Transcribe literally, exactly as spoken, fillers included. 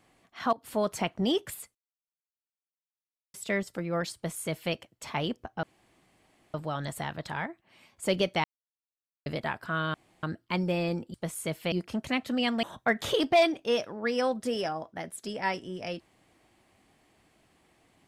helpful techniques for your specific type of, of wellness avatar. So get that at pivot dot com. Um, and then specific, you can connect with me on LinkedIn or Keeping It Real Deal. That's D I E A